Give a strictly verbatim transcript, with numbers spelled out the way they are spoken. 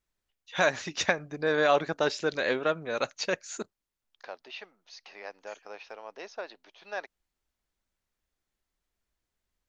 Yani kendine ve arkadaşlarına evren mi yaratacaksın? Kardeşim kendi arkadaşlarıma değil, sadece bütün